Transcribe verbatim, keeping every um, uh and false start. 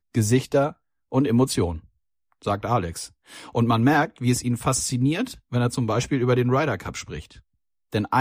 Gesichter und Emotionen, sagt Alex. Und man merkt, wie es ihn fasziniert, wenn er zum Beispiel über den Ryder Cup spricht. Denn